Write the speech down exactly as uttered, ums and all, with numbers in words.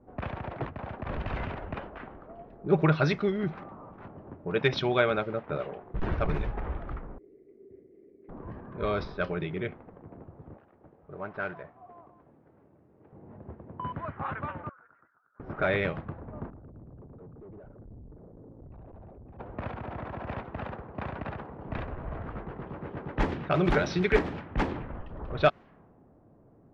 でもこれ弾く。これで障害はなくなっただろう。多分ね。よーし、じゃあこれでいける。これワンチャンあるで。使えよ。頼むから死んでくれ。よっしゃ。